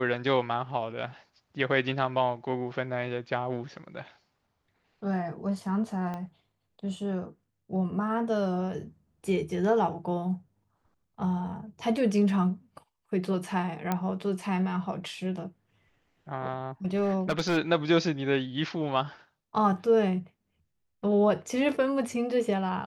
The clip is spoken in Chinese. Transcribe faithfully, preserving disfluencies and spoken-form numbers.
人就蛮好的，也会经常帮我姑姑分担一些家务什么的。对，我想起来，就是我妈的姐姐的老公，啊、他就经常会做菜，然后做菜蛮好吃的。啊，我就，那不是那不就是你的姨父吗？哦，对，我其实分不清这些啦，